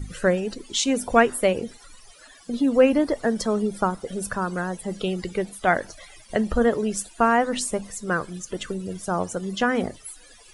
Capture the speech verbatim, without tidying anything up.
afraid. She is quite safe." And he waited until he thought that his comrades had gained a good start, and put at least five or six mountains between themselves and the giants.